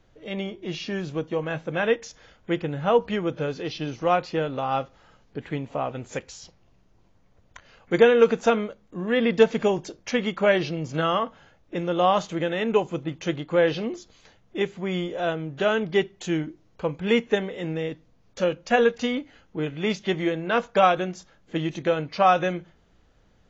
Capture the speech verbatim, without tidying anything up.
any issues with your mathematics, we can help you with those issues right here live between five and six. We're going to look at some really difficult trig equations now. In the last, we're going to end off with the trig equations. If we um, don't get to complete them in their totality, we'll at least give you enough guidance for you to go and try them